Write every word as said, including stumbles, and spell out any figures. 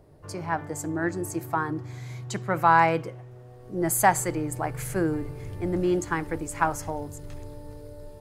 To have this emergency fund to provide necessities like food in the meantime for these households.